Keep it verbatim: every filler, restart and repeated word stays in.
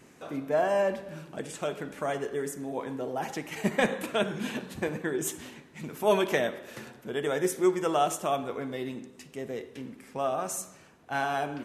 be bad. I just hope and pray that there is more in the latter camp than there is in the former camp. But anyway, this will be the last time that we're meeting together in class. Um,